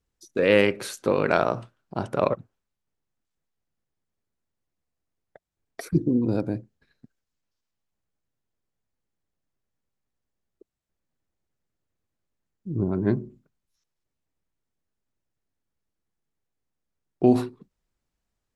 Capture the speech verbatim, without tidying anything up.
Sexto grado, hasta ahora. Dale. Vale. Uf,